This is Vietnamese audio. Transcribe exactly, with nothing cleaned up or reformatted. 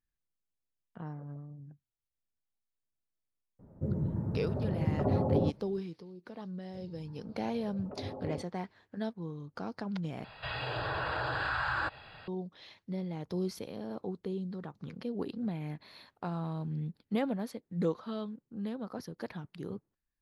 Ờ, kiểu như là tại vì tôi thì tôi có đam mê về những cái um, gọi là sao ta, nó vừa có công nghệ luôn, nên là tôi sẽ ưu tiên tôi đọc những cái quyển mà ờm, nếu mà nó sẽ được hơn nếu mà có sự kết hợp giữa